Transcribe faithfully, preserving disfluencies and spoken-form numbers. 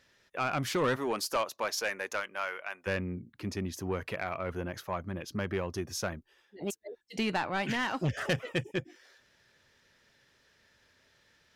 I'm sure everyone starts by saying they don't know and then continues to work it out over the next five minutes. Maybe I'll do the same. I need to do that right now.